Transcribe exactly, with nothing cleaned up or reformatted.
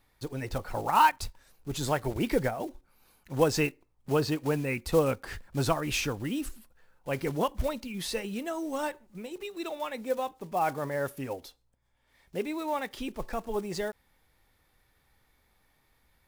Was it when they took Herat, which is like a week ago? Was it was it when they took Mazari Sharif? Like, at what point do you say, you know what, maybe we don't want to give up the Bagram airfield. Maybe we want to keep a couple of these air.